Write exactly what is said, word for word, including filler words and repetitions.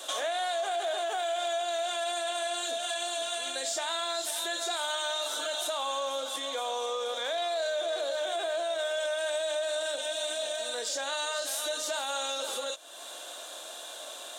نشست زخم تازیانه، نشست زخم